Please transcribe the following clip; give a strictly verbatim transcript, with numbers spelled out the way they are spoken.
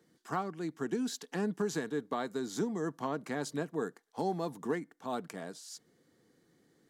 Proudly produced and presented by the Zoomer Podcast Network, home of great podcasts.